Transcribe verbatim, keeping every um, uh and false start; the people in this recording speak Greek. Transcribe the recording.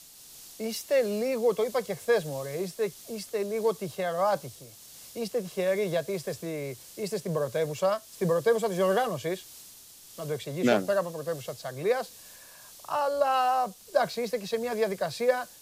είστε λίγο, το είπα και χθες μωρέ, είστε, είστε λίγο τυχεροάτυχοι. Είστε τυχεροί γιατί είστε, στη, είστε στην πρωτεύουσα, στην πρωτεύουσα της διοργάνωσης, να το εξηγήσω, ναι. Πέρα από πρωτεύουσα της Αγγλίας. Αλλά εντάξει, είστε και σε μια διαδικασία